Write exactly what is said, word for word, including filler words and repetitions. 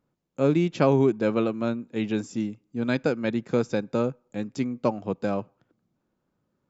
Early Childhood Development Agency United Medicare Centre and Jin Dong Hotel